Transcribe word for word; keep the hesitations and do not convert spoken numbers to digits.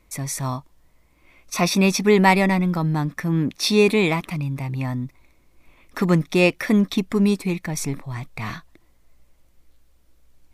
있어서 자신의 집을 마련하는 것만큼 지혜를 나타낸다면 그분께 큰 기쁨이 될 것을 보았다.